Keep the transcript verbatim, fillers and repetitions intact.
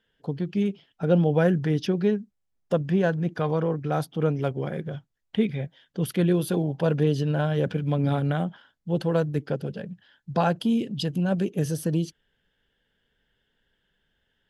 क्योंकि अगर मोबाइल बेचोगे तब भी आदमी कवर और ग्लास तुरंत लगवाएगा, ठीक है, तो उसके लिए उसे ऊपर भेजना या फिर मंगाना वो थोड़ा दिक्कत हो जाएगी। बाकी जितना भी एसेसरीज